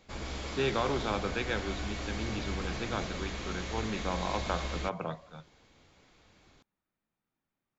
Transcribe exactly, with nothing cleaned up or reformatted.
Seega arusaadav tegevus, mitte mingisugune segasevõitu reformikava abraka-tabraka.